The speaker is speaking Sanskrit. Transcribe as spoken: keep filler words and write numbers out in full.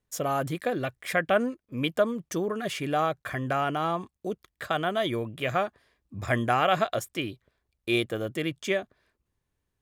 सहस्राधिकलक्षटन् मितं चूर्णशिलाखण्डानाम् उत्खननयोग्यः भण्डारः अस्ति, एतदतिरिच्य